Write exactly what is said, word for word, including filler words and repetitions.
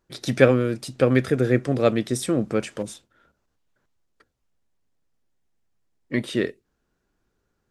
Qui, per- qui te permettrait de répondre à mes questions ou pas, tu penses? Ok.